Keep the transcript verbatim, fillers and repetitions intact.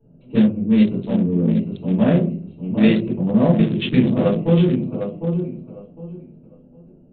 Месяц он снимает, двести коммуналки, четыреста расходов, расходов.